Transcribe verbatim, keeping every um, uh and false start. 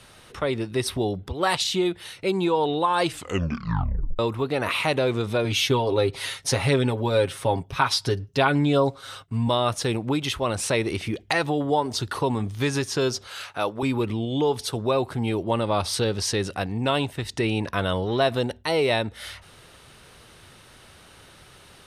Pray that this will bless you in your life and we're going to head over very shortly to hearing a word from Pastor Daniel Martin. We just want to say that if you ever want to come and visit us, uh, we would love to welcome you at one of our services at nine fifteen and eleven a m